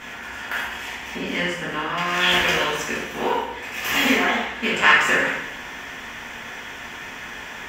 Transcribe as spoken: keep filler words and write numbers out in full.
He is the naughty little scoop. Whoa. Anyway, he attacks her.